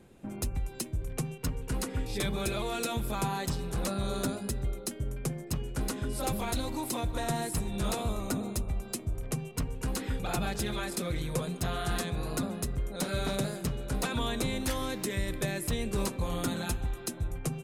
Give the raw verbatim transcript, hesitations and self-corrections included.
Ṣé bó lọ́wọ́ ló ń fa jìnnà? Suffer no good for person, no. Baba change my story one time, oh. Uh, my money no dey, person go corner.